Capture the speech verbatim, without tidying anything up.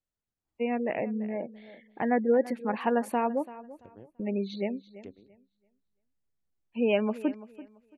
لأن أنا دلوقتي في مرحلة صعبة من الجيم. جميل. هي المفروض